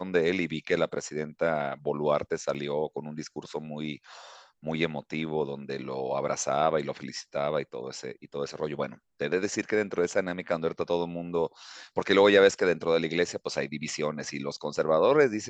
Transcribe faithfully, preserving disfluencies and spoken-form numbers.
de él y vi que la presidenta Boluarte salió con un discurso muy, muy emotivo donde lo abrazaba y lo felicitaba y todo ese, y todo ese rollo. Bueno, te he de decir que dentro de esa dinámica donde ahorita todo el mundo, porque luego ya ves que dentro de la iglesia pues hay divisiones y los conservadores dicen